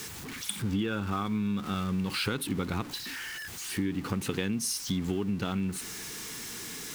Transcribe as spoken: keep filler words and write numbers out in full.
Wir haben ähm, noch Shirts über gehabt für die Konferenz. Die wurden dann